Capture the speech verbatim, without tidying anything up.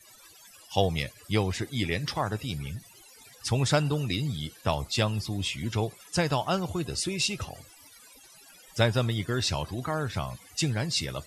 后面又是一连串的地名，从山东临沂到江苏徐州，再到安徽的睢溪口，在这么一根小竹竿上竟然写了